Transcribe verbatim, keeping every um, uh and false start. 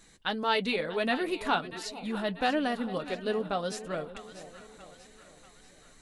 And my dear, whenever he comes, you had better let him look at little Bella's throat.